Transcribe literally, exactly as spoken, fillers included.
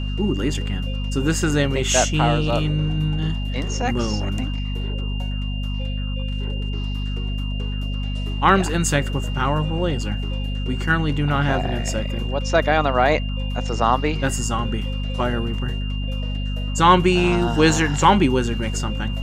Ooh, laser cam. So this is a machine. That powers up insects, moon. I think. Arms yeah. insect with the power of a laser. We currently do not okay. have an insect. What's that guy on the right? That's a zombie? That's a zombie. Fire Reaper. Zombie uh... wizard. Zombie wizard makes something.